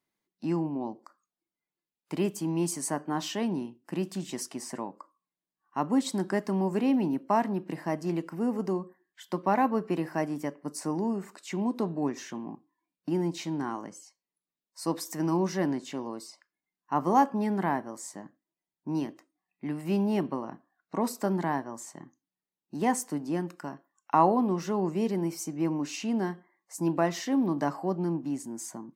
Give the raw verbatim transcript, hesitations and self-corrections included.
И умолк. Третий месяц отношений – критический срок. Обычно к этому времени парни приходили к выводу, что пора бы переходить от поцелуев к чему-то большему. И начиналось. Собственно, уже началось. А Влад мне нравился. Нет, любви не было, просто нравился. Я студентка, а он уже уверенный в себе мужчина с небольшим, но доходным бизнесом.